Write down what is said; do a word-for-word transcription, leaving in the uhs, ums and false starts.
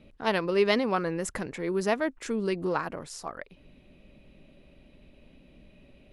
I don't believe anyone in this country was ever truly glad or sorry.